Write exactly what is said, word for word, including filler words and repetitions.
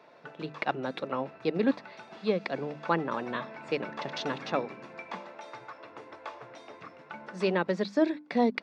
ሊቀመጡ ነው የሚሉት የቀኑ ዋና ዋና ዜናዎቻችን ናቸው። ዜና በዝርዝር ከ